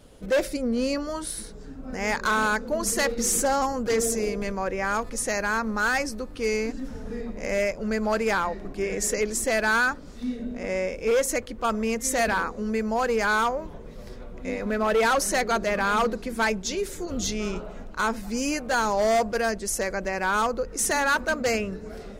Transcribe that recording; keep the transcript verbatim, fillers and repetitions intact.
Definimos, né, a concepção desse memorial, que será mais do que é, um memorial, porque ele será, é, esse equipamento será um memorial, é, o Memorial Cego Aderaldo, que vai difundir a vida, a obra de Cego Aderaldo, e será também